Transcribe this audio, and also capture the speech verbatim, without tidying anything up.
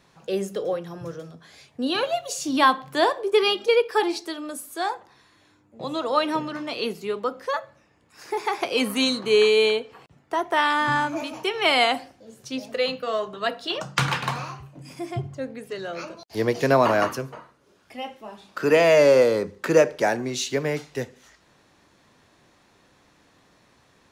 Ezdi oyun hamurunu. Niye öyle bir şey yaptı? Bir de renkleri karıştırmışsın. Onur oyun hamurunu eziyor. Bakın. Ezildi. Tatam. Bitti mi? Çift renk oldu. Bakayım. Çok güzel oldu. Yemekte ne var hayatım? Krep var. Krep. Krep gelmiş yemekte.